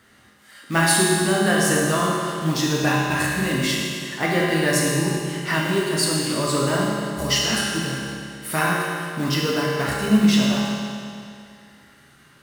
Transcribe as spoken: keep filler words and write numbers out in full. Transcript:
محصور بودن در زندان موجب بدبختی نمیشه. اگر غیر از این بود همه کسانی که آزادن خوشبخت بودن. فرق موجب بدبختی نمیشود.